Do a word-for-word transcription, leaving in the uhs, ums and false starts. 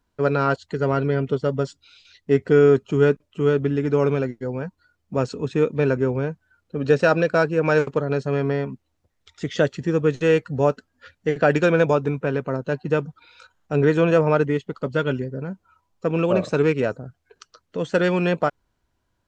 वरना आज के ज़माने में हम तो सब बस एक चूहे चूहे बिल्ली की दौड़ में लगे हुए हैं, बस उसी में लगे हुए हैं। तो जैसे आपने कहा कि हमारे पुराने समय में शिक्षा अच्छी थी, तो मुझे एक बहुत एक आर्टिकल मैंने बहुत दिन पहले पढ़ा था कि जब अंग्रेजों ने जब हमारे देश पे कब्जा कर लिया था ना, तब उन लोगों ने एक हाँ। सर्वे किया था। तो उस सर्वे में उन्हें